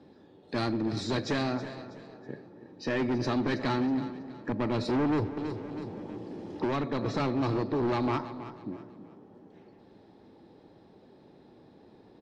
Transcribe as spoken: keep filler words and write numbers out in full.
Dan tentu saja saya ingin sampaikan kepada seluruh keluarga besar Nahdlatul Ulama,